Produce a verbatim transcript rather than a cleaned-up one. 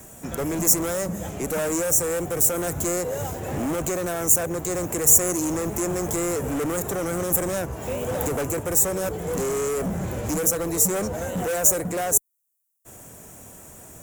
dos mil diecinueve y todavía se ven personas que no quieren avanzar, no quieren crecer y no entienden que lo nuestro no es una enfermedad, que cualquier persona de diversa condición puede hacer clases.